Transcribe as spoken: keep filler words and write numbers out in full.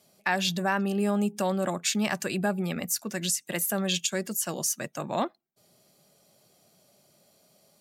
až dva milióny tón ročne, a to iba v Nemecku, takže si predstavme, že čo je to celosvetovo.